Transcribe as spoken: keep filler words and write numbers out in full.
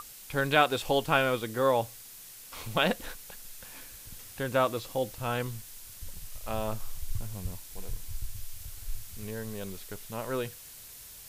Turns out this whole time I was a girl. What? Turns out this whole time, uh, I don't know, whatever. Nearing the end of the script. Not really.